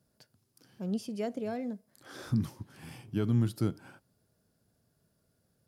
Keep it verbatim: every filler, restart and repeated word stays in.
Они сидят реально. Ну, я думаю, что